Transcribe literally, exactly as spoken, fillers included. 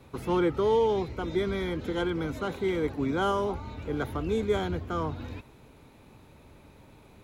Sobre todo también entregar el mensaje de cuidado en la familia en estos